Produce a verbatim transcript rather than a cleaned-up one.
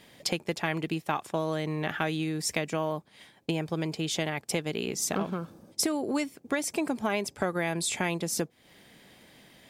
take the time to be thoughtful in how you schedule the implementation activities. So, mm-hmm. so with risk and compliance programs trying to support